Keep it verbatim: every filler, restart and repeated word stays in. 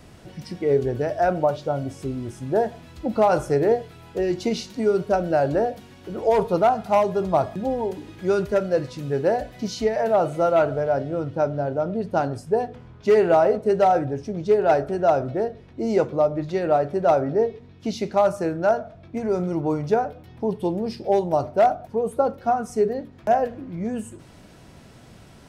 küçük evrede, en başlangıç seviyesinde bu kanseri e, çeşitli yöntemlerle ortadan kaldırmak. Bu yöntemler içinde de kişiye en az zarar veren yöntemlerden bir tanesi de cerrahi tedavidir. Çünkü cerrahi tedavide, iyi yapılan bir cerrahi tedaviyle kişi kanserinden bir ömür boyunca kurtulmuş olmakta. Prostat kanseri her yüz